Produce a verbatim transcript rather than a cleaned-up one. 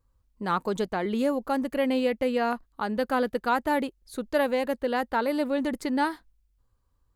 நான் கொஞ்சம் தள்ளியே உக்காந்துக்கறேனே ஏட்டய்யா... அந்த காலத்து காத்தாடி, சுத்தற வேகத்துல தலைல விழுந்துடுச்சுன்னா...